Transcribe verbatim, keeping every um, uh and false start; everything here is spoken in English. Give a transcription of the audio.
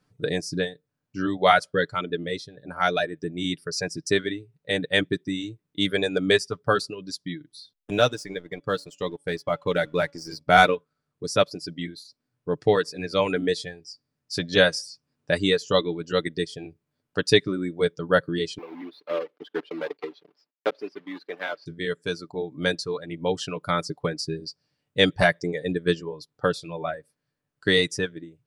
The incident drew widespread condemnation and highlighted the need for sensitivity and empathy, even in the midst of personal disputes. Another significant personal struggle faced by Kodak Black is his battle with substance abuse. Reports and his own admissions suggest that he has struggled with drug addiction, particularly with the recreational use of prescription medications. Substance abuse can have severe physical, mental, and emotional consequences, impacting an individual's personal life, creativity,